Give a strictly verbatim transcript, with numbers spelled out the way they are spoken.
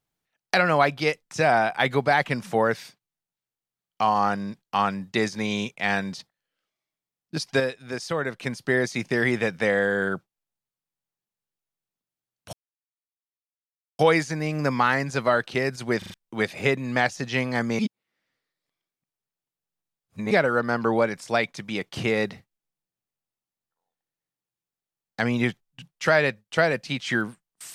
I don't know. I get, uh, I go back and forth on, on Disney and just the, the sort of conspiracy theory that they're poisoning the minds of our kids with, with hidden messaging. I mean, you got to remember what it's like to be a kid. I mean, you try to try to teach your